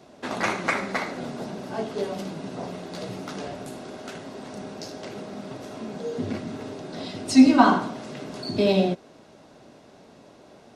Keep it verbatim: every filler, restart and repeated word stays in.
次は、えー